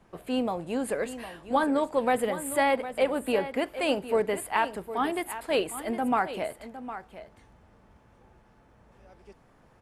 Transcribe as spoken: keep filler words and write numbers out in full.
female users. One local resident said it would be a good thing for this app to find its place in the market.